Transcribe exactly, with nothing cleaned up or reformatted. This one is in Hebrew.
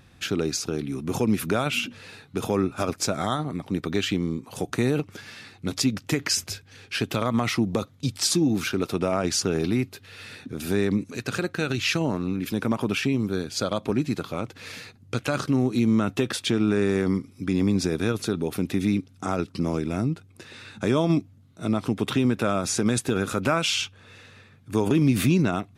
של הישראליות. בכל מפגש, בכל הרצאה, אנחנו ניפגש עם חוקר, נציג טקסט שתרם משהו בעיצוב של התודעה הישראלית, ואת החלק הראשון, לפני כמה חודשים, וסערה פוליטית אחת, פתחנו עם הטקסט של בנימין זאב הרצל, באופן טבעי, אלטנוילנד. היום אנחנו פותחים את הסמסטר החדש, ועוברים מווינה